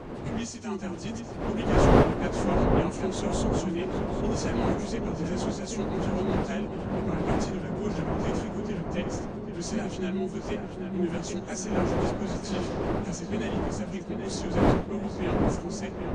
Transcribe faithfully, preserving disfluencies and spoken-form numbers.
Publicité interdite, obligation de plateformes et influenceurs sanctionnés, initialement accusés par des associations environnementales et par une partie de la gauche d'avoir détricoté le texte, le Sénat a finalement voté une version assez large du dispositif, car ces pénalités s'appliqueront aussi aux acteurs européens et français